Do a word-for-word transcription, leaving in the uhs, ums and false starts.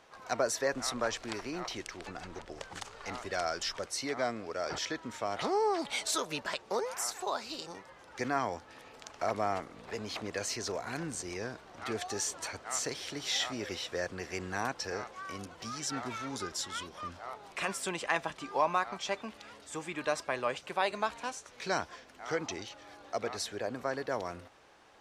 Aber es werden zum Beispiel Rentiertouren angeboten. Entweder als Spaziergang oder als Schlittenfahrt. Hm, so wie bei uns vorhin. Genau. Aber wenn ich mir das hier so ansehe, dürfte es tatsächlich schwierig werden, Renate in diesem Gewusel zu suchen. Kannst du nicht einfach die Ohrmarken checken, so wie du das bei Leuchtgeweih gemacht hast? Klar, könnte ich, aber das würde eine Weile dauern.